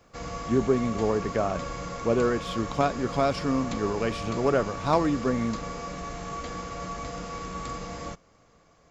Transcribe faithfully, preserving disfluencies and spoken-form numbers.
you're bringing glory to God. Whether it's through cl- your classroom, your relationship, or whatever. How are you bringing